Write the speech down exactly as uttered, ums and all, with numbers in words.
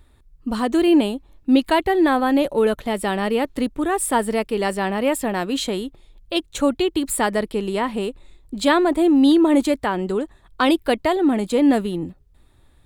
भादुरीने मिकाटल नावाने ओळखल्या जाणाऱ्या त्रिपुरात साजऱ्या केल्या जाणाऱ्या सणाविषयी एक छोटी टीप सादर केली आहे, ज्यामध्ये मी म्हणजे तांदूळ आणि कटल म्हणजे नवीन.